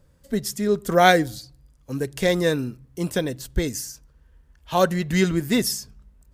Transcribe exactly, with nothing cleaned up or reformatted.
Speech still thrives on the Kenyan internet space. How do we deal with this?